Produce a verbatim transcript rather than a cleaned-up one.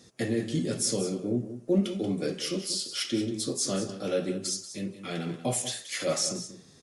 Energieerzeugung und Umweltschutz stehen zurzeit allerdings in einem oft krassen